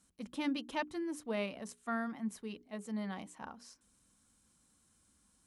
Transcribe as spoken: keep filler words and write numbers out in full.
It can be kept in this way as firm and sweet as in an ice house.